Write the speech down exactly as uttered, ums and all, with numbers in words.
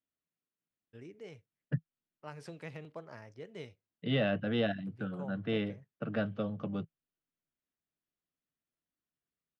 Beli deh, langsung ke handphone aja deh. Iya, tapi ya itu, Lebih nanti kompak ya. tergantung kebut